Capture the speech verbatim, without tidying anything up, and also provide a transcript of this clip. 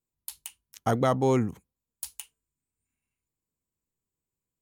agbábọ́ọ̀lù